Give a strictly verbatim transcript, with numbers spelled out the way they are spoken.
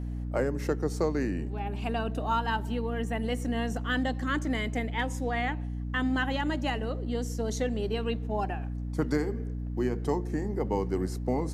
I am Shaka Sali. Well, hello to all our viewers and listeners on the continent and elsewhere. I'm Mariama Diallo, your social media reporter. Today, we are talking about the response